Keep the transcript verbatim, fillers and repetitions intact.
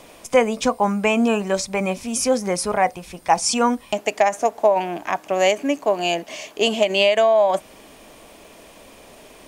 de dicho convenio y los beneficios de su ratificación. En este caso con Aprodesmi, con el ingeniero